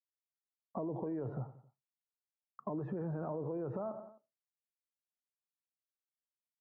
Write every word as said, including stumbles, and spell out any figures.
alıkoyuyorsa, alışverişin seni alıkoyuyorsa